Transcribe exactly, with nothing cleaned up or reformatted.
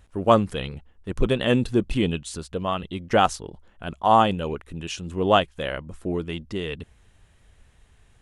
For one thing, they put an end to the peonage system on Yggdrasil, and I know what conditions were like there before they did.